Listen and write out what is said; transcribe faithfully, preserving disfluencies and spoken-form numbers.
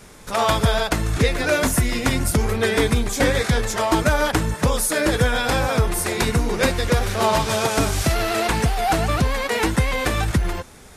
Խաղը եկրսին զուրնեն ինչ է գճանը Հոսերը սիրու հետ գխաղը